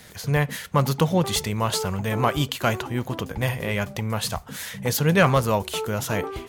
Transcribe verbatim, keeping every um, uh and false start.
ですね。まあずっと放置していましたので、まあいい機会ということでね、えー、やってみました。えー、それではまずはお聞きください。